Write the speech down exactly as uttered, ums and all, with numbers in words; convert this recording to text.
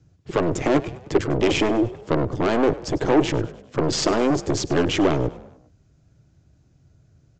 From tech to tradition, from climate to culture, from science to spirituality.